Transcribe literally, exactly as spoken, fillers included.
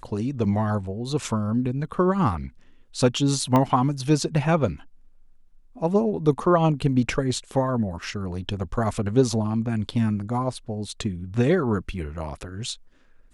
the marvels affirmed in the Quran, such as Muhammad's visit to heaven. Although the Quran can be traced far more surely to the Prophet of Islam than can the Gospels to their reputed authors,